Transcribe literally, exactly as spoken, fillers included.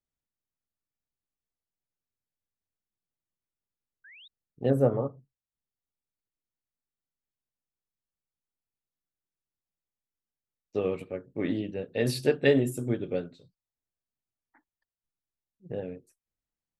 Ne zaman? Doğru bak bu iyiydi. Enişte'nin en iyisi buydu bence. Evet.